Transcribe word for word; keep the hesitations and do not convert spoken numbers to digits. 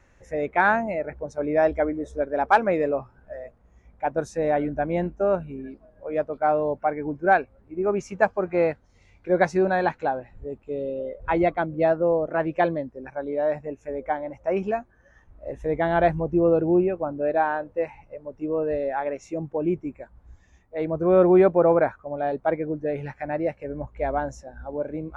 FEDECAN, eh, responsabilidad del Cabildo Insular de La Palma y de los eh, catorce ayuntamientos, y hoy ha tocado Parque Cultural. Y digo visitas porque creo que ha sido una de las claves de que haya cambiado radicalmente las realidades del FEDECAN en esta isla. El FEDECAN ahora es motivo de orgullo cuando era antes motivo de agresión política. Y motivo de orgullo por obras como la del Parque Cultural de Islas Canarias, que vemos que avanza a buen ritmo,